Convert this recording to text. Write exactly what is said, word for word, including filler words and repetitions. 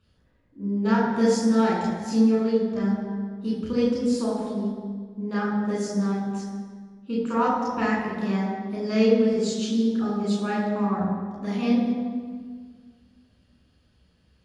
Not this night, Señorita, he pleaded softly. Not this night. He dropped back again and lay with his cheek on his right arm. The hand